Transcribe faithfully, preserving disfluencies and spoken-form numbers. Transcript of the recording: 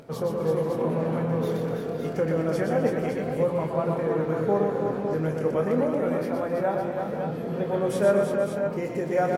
Nosotros, como monumentos históricos nacionales que forman parte de lo mejor de nuestro patrimonio, de esa manera reconocer que este teatro